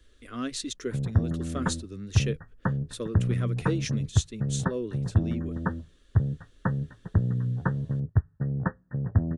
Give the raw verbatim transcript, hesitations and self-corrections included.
The ice is drifting a little faster than the ship, so that we have occasionally to steam slowly to leeward.